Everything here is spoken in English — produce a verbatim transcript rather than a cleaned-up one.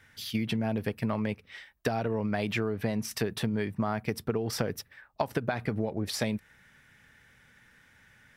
huge amount of economic data or major events to, to move markets, but also it's off the back of what we've seen